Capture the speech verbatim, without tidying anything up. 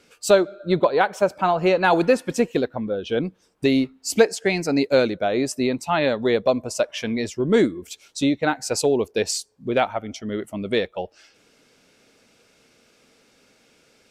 So you've got the access panel here. Now with this particular conversion, the split screens and the early bays, the entire rear bumper section is removed. So you can access all of this without having to remove it from the vehicle.